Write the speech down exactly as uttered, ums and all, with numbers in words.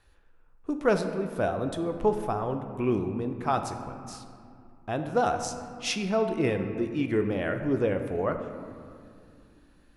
who presently fell into a profound gloom in consequence. And thus she held in the eager mare, who therefore,